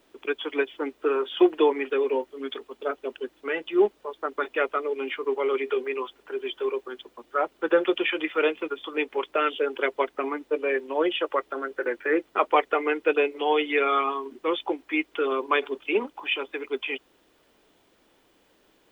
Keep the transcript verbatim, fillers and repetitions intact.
Prețurile sunt sub două mii de euro pe metru pătrat ca preț mediu. Constant a încheiat anul în jurul valorii două mii nouă sute treizeci de euro pe metru pătrat. Vedem totuși o diferență destul de importantă între apartamentele noi și apartamentele vechi. Apartamentele noi uh, au scumpit uh, mai puțin, cu șase virgulă cinci